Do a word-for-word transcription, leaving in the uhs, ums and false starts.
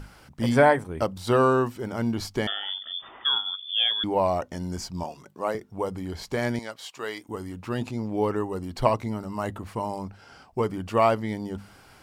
Be, exactly. Observe and understand who you are in this moment, right? Whether you're standing up straight, whether you're drinking water, whether you're talking on a microphone, whether you're driving in your